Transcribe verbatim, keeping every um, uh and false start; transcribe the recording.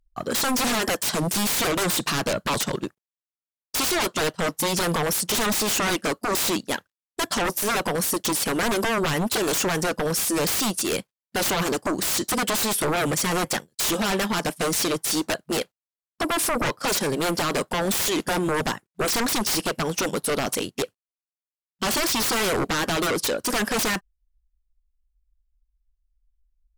好的，甚至它的成绩是有 百分之六十 的报酬率。其实我觉得投资一间公司就像是说一个故事一样，那投资这个公司之前，我们要能够完整的说完这个公司的细节，要说完它的故事，这个就是所谓我们现在在讲的质化量化的分析的基本面。透过富国课程里面教的公式跟模板，我相信其实可以帮助我们做到这一点。好，现在其实有五八到六折，这堂课现在